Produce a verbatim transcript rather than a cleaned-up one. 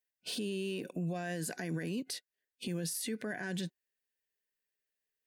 He was irate. He was super agitated.